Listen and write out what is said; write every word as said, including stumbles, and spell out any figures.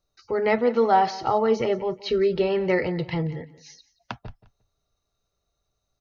were nevertheless always able to regain their independence.